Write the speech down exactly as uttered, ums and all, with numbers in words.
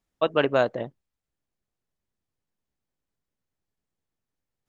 बहुत बड़ी बात है।